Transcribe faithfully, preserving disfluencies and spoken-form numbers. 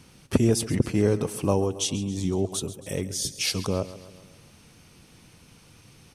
Paste: prepare the flour, cheese, yolks of eggs, sugar,